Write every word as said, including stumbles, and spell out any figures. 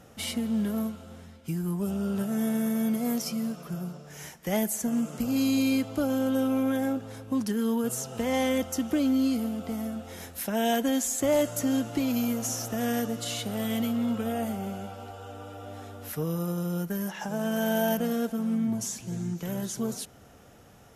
You should know, you will learn as you grow, that some people around will do what's bad to bring you down. Father said to be a star that's shining bright, for the heart of a Muslim does what's